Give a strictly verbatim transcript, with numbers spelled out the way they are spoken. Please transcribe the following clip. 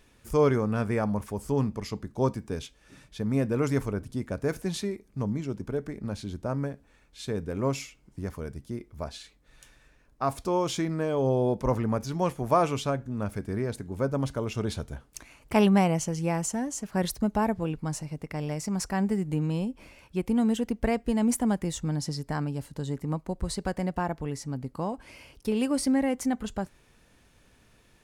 περιθώριο να διαμορφωθούν προσωπικότητες σε μια εντελώς διαφορετική κατεύθυνση, νομίζω ότι πρέπει να συζητάμε σε εντελώς διαφορετική βάση. Αυτός είναι ο προβληματισμός που βάζω σαν αφετηρία στην κουβέντα μας. Καλώς ορίσατε. Καλημέρα σας, γεια σας. Ευχαριστούμε πάρα πολύ που μας έχετε καλέσει. Μας κάνετε την τιμή, γιατί νομίζω ότι πρέπει να μην σταματήσουμε να συζητάμε για αυτό το ζήτημα, που όπως είπατε είναι πάρα πολύ σημαντικό. Και λίγο σήμερα έτσι να προσπαθήσουμε.